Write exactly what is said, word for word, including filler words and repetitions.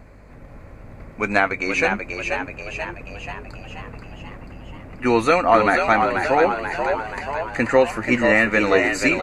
With navigation. Navigation. Dual zone automatic climate control. Controls for heated and ventilated seats.